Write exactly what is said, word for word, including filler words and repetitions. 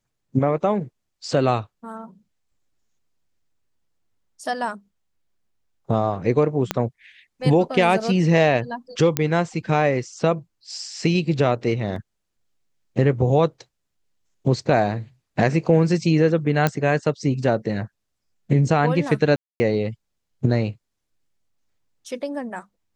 मैं बताऊं? सलाह। हाँ। सलाह। हाँ, एक और पूछता हूँ। मेरे वो को नहीं क्या जरूरत चीज है सलाह की। जो बिना सिखाए सब सीख जाते हैं? मेरे बहुत उसका है। ऐसी कौन सी चीज है जो बिना सिखाए सब सीख जाते हैं? इंसान की बोलना। फितरत है ये। नहीं। चीटिंग करना।